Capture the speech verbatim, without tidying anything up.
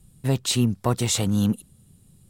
väčším potešením